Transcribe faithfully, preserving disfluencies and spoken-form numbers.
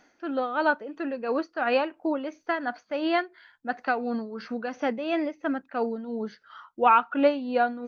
أنتم اللي غلط، أنتم اللي جوّزتوا عيالكم لسه نفسيًا ما اتكوّنوش، وجسديًا لسه ما اتكوّنوش، وعقليًا